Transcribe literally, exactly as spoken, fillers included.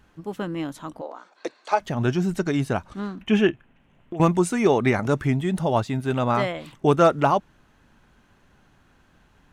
部分没有超过啊。欸、他讲的就是这个意思啦。嗯，就是我们不是有两个平均投保薪资了吗？对，我的劳